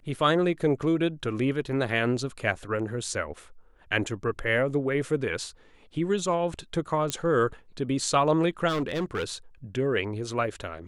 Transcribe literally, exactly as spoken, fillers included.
he finally concluded to leave it in the hands of Catherine herself, and to prepare the way for this, he resolved to cause her to be solemnly crowned empress during his lifetime.